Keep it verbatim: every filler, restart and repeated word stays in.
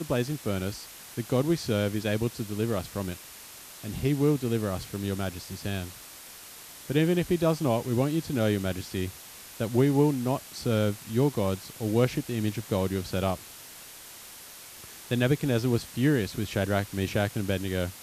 the blazing furnace, the God we serve is able to deliver us from it, and he will deliver us from your majesty's hand. But even if he does not, we want you to know, your majesty, that we will not serve your gods or worship the image of gold you have set up. Then Nebuchadnezzar was furious with Shadrach, Meshach, and Abednego,